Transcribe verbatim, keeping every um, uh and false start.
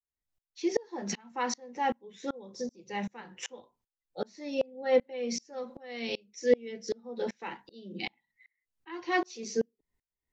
其实很常发生在不是我自己在犯错，而是因为被社会制约之后的反应。哎，啊，它其实